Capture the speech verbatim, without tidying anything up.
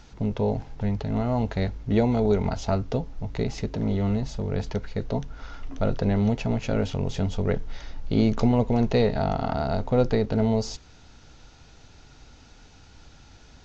punto treinta y nueve, aunque yo me voy a ir más alto, ok, siete millones sobre este objeto para tener mucha mucha resolución sobre él. Y como lo comenté, uh, acuérdate que tenemos